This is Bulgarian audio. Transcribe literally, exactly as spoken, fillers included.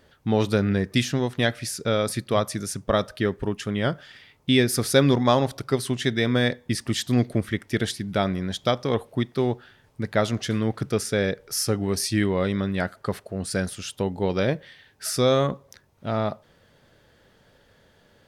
може да е неетично в някакви а, ситуации да се правят такива проучвания и е съвсем нормално в такъв случай да имаме изключително конфликтиращи данни. Нещата, върху които да кажем, че науката се съгласила, има някакъв консенсус, що годе, са а,